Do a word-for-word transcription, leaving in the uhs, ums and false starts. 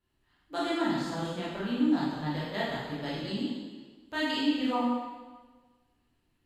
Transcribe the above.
Bagaimana seharusnya perlindungan terhadap data pribadi ini? Pagi ini di Ruang